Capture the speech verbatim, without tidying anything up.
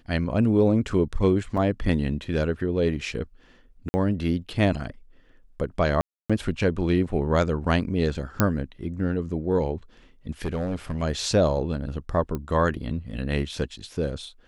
I am unwilling to oppose my opinion to that of your ladyship, nor indeed can I, but by arguments which I believe will rather rank me as a hermit, ignorant of the world, and fit only for my cell than as a proper guardian in an age such as this,